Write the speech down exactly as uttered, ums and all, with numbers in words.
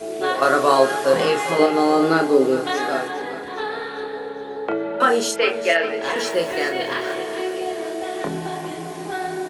Araba aldıkları, ev falan alanlar da oluyor çıkartılar. Ama hiç denk gelmedi, hiç denk gelmedi.